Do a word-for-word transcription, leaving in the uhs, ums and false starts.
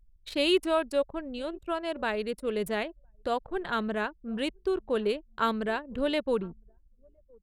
সেই জ্বর যখন নিয়ন্ত্রণের বাইরে চলে যায়, তখন আমরা মৃত্যুর কোলে আমরা ঢলে পড়ি।